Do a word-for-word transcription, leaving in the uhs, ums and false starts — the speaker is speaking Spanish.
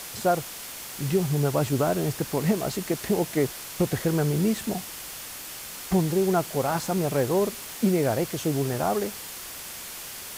Dios no me va a ayudar en este problema, así que tengo que protegerme a mí mismo. Pondré una coraza a mi alrededor y negaré que soy vulnerable.